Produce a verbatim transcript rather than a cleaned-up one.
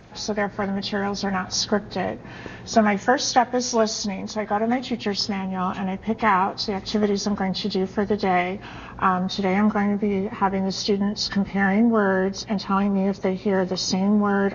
so therefore the materials are not scripted. So my first step is listening. So I go to my teacher's manual and I pick out the activities I'm going to do for the day. Um, today I'm going to be having the students comparing words and telling me if they hear the same word